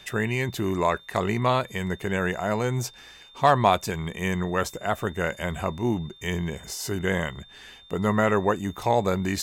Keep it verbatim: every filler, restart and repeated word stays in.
Mediterranean to La Calima in the Canary Islands, Harmattan in West Africa, and Habub in Sudan. But no matter what you call them, these